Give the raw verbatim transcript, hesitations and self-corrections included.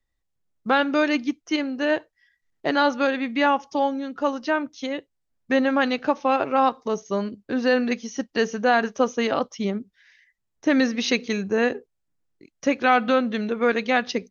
Ben böyle gittiğimde en az böyle bir bir hafta on gün kalacağım ki benim hani kafa rahatlasın. Üzerimdeki stresi, derdi, tasayı atayım. Temiz bir şekilde tekrar döndüğümde böyle gerçekten